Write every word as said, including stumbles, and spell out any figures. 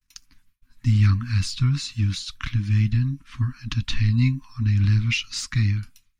The young Astors used Cliveden for entertaining on a lavish scale.